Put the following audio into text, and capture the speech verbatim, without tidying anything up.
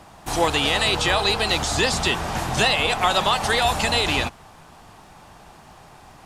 before the N H L even existed. They are the Montreal Canadiens.